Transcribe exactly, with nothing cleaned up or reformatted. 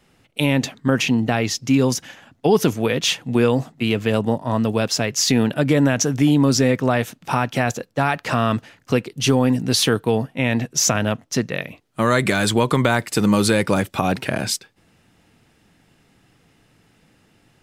and merchandise deals, both of which will be available on the website soon. Again, that's the mosaic life podcast dot com. Click Join the Circle and sign up today. All right, guys, welcome back to the Mosaic Life Podcast.